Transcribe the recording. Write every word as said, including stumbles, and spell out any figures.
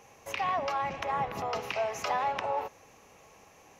Sky one time for first time.